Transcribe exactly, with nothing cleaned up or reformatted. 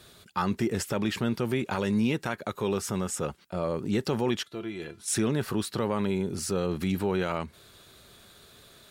anti-establishmentový, ale nie tak ako el es en es. Je to volič, ktorý je silne frustrovaný z vývoja